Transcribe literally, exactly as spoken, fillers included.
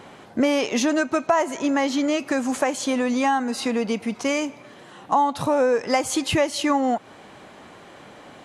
Mais je ne peux pas imaginer que vous fassiez le lien, monsieur le député, entre la situation